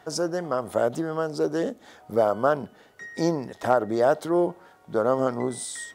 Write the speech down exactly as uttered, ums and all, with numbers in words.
زده، منفعتی به من زده و من این تربیت رو دارم هنوز